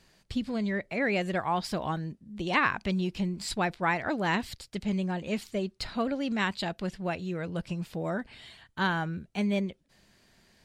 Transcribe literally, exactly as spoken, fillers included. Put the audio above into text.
people in your area that are also on the app, and you can swipe right or left depending on if they totally match up with what you are looking for. Um, and then